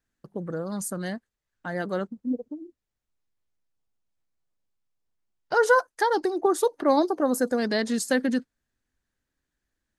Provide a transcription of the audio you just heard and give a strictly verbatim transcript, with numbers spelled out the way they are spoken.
a cobrança, né? Aí agora eu tô... Eu já, cara, eu tenho um curso pronto, para você ter uma ideia, de cerca de